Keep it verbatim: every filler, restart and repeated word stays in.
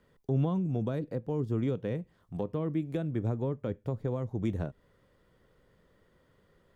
UMANG mobile এপৰ জৰিয়তে বতৰ বিজ্ঞান বিভাগৰ তথ্য সেৱাৰ সুবিধা